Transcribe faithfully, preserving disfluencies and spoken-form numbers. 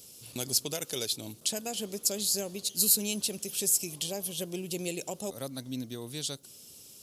Na gospodarkę leśną. Trzeba, żeby coś zrobić z usunięciem tych wszystkich drzew, żeby ludzie mieli opał. Radna gminy Białowieża.